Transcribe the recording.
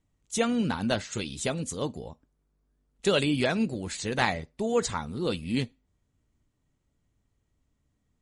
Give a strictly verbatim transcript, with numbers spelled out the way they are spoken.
江南的水乡泽国，这里远古时代多产鳄鱼。